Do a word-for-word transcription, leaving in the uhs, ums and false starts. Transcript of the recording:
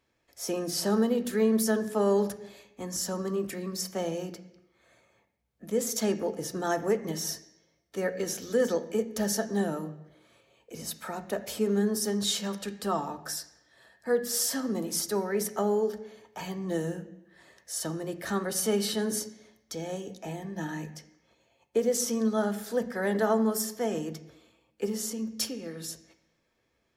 Seen so many dreams unfold and so many dreams fade. This table is my witness. There is little it doesn't know. It has propped up humans and sheltered dogs. Heard so many stories old and new. So many conversations day and night. It has seen love flicker and almost fade. It has seen tears